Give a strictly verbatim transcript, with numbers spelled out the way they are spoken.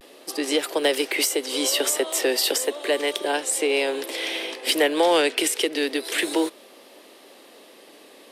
De dire qu'on a vécu cette vie sur cette, sur cette planète-là, c'est euh, finalement, euh, qu'est-ce qu'il y a de, de plus beau ?